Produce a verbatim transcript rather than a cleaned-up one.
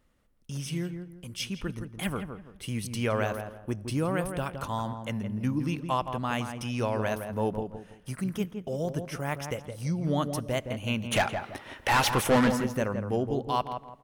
Easier and cheaper than ever to use D R F with D R F dot com and the newly optimized D R F Mobile. You can get all the tracks that you want to bet and handicap. Past performances that are mobile opt